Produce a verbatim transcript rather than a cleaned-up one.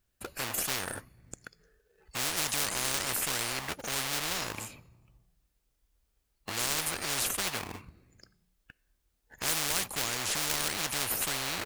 and fear. You either are afraid or you love. Love is freedom. And likewise, you are either free